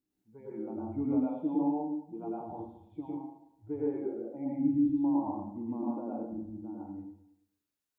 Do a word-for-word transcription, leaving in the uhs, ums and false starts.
vers la violation de la Constitution, vers un glissement du mandat des années.